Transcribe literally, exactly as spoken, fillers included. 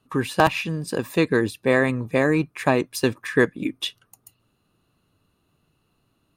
processions of figures bearing varied types of tribute.